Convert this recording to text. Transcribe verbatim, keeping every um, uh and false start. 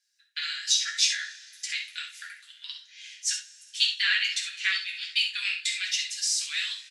uh, structure type of vertical wall. So keep that into account. We won't be going too much into soil.